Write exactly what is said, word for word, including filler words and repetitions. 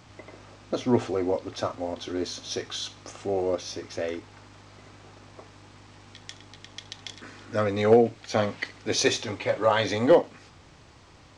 That's roughly what the tap motor is, six four, six eight. Now in the old tank the system kept rising up,